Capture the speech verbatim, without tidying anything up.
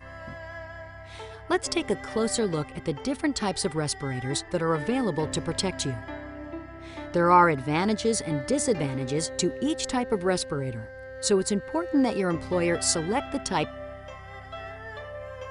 Let's take a closer look at the different types of respirators that are available to protect you. There are advantages and disadvantages to each type of respirator, so it's important that your employer select the type